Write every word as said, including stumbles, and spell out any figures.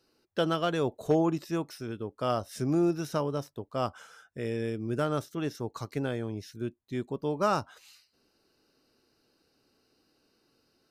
った流れを効率よくするとか、スムーズさを出すとか、えー、無駄なストレスをかけないようにするっていうことが、